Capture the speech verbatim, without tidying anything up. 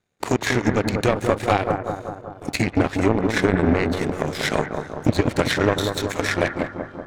Kutsche über die Dörfer fahren und hielt nach jungen, schönen Mädchen Ausschau, um sie auf das Schloss zu verschleppen.